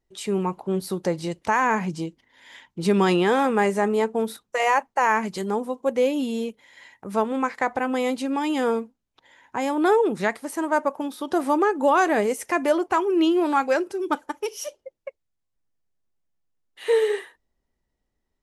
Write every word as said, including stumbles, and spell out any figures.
Tinha uma consulta de tarde, de manhã, mas a minha consulta é à tarde, não vou poder ir. Vamos marcar para amanhã de manhã. Aí eu, não, já que você não vai para consulta, vamos agora. Esse cabelo tá um ninho, não aguento mais.